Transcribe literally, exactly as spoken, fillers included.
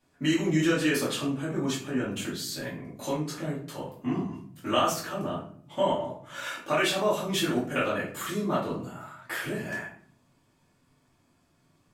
미국 뉴저지에서 천팔백오십팔 년 출생, 콘트랄토, 음, 라스카나, 허, 바르샤바 황실 오페라단의 프리마돈나, 그래.